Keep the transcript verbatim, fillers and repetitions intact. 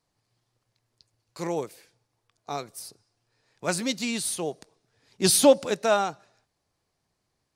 Кровь, акция. Возьмите исоп. Исоп – это